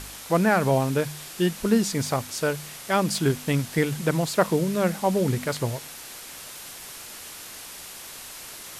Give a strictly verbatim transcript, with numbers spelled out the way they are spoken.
var närvarande vid polisinsatser i anslutning till demonstrationer av olika slag.